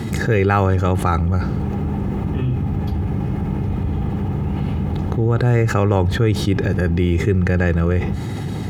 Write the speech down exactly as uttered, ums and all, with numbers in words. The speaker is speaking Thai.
เคยเล่าให้เขาฟังปะกูว่าถ้าให้เขาลองช่วยคิดอาจจะดีขึ้นก็ได้นะเว้ย